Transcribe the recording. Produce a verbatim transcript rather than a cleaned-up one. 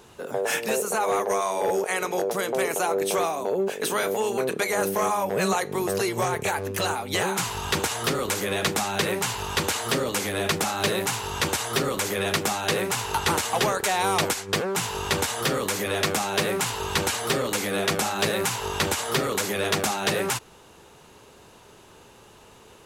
This is how I roll. Animal print pants out control. It's Red Food with the big ass fro. And like Bruce Lee, I got the clout, yeah. Girl, look at that body. Girl, look at that body. Girl, look at that body. I, I, I work out. Girl, look at that body. Girl, look at that body. Girl, look at that body.